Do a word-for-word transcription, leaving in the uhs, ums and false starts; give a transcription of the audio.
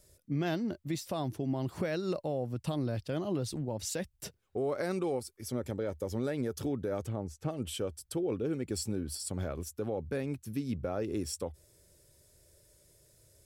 Men visst fan får man skäll av tandläkaren alldeles oavsett. Och ändå, som jag kan berätta, som länge trodde att hans tandkött tålde hur mycket snus som helst. Det var Bengt Wiberg i Stockholm.